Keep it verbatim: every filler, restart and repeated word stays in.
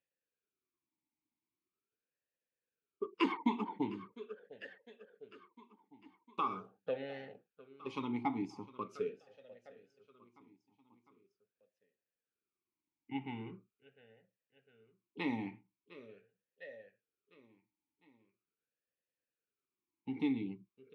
Tá. Então, deixa na minha cabeça, pode ser. Uhum. É. Entendi.